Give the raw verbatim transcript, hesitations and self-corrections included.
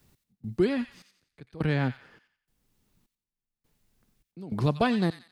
Б, которая ну, глобально